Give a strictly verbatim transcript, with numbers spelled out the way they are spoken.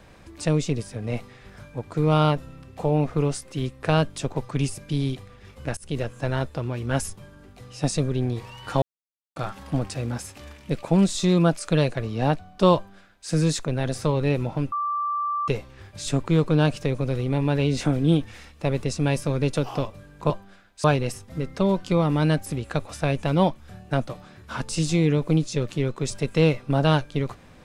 めっちゃ美味しいですよね。僕はコーンフロスティーかチョコクリスピーが好きだったなと思います。久しぶりに買おうか思っちゃいます。で、今週末くらいからやっと涼しくなるそうで、もうほんとって食欲の秋ということで今まで以上に食べてしまいそうでちょっとこ怖いです。で、東京は真夏日過去最多のなんとはちじゅうろくにちを記録してて、まだ記録